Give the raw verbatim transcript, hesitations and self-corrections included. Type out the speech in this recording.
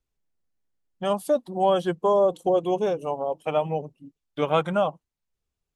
Mais en fait, moi, j'ai pas trop adoré, genre, après la mort de de Ragnar.